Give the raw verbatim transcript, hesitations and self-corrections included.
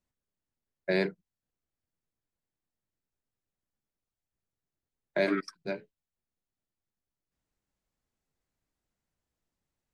حلو. حلو ده.